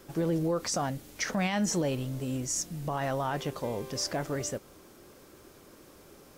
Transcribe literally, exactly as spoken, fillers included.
really works on translating these biological discoveries that